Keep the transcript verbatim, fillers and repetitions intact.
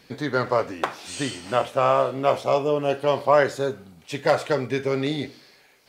Në ty për pa di, di, nashta, nashta dhe unë kam faj se që ka shkëm ditoni,